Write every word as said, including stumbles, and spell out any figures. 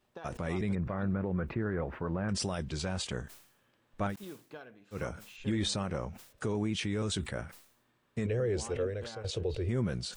By eating environmental material for landslide disaster. By Oda, Yusato, Goichi Osuka. In areas that are inaccessible to humans,